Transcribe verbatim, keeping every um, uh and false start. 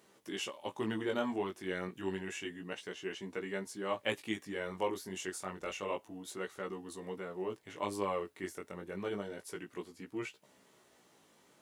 és akkor még ugye nem volt ilyen jó minőségű mesterséges intelligencia, egy-két ilyen valószínűségszámítás alapú szövegfeldolgozó modell volt, és azzal készítettem egy ilyen nagyon-nagyon egyszerű prototípust.